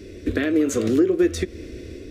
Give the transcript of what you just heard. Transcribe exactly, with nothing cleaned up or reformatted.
Batman's a little bit too